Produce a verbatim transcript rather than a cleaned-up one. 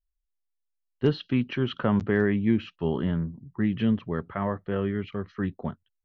This features come very useful in regions where power failures are frequent.